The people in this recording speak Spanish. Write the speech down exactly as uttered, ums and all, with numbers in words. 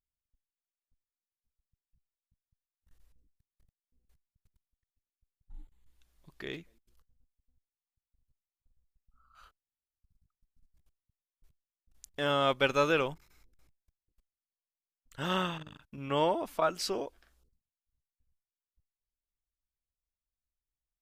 Ok. Ah, verdadero. ¡Ah! No, falso.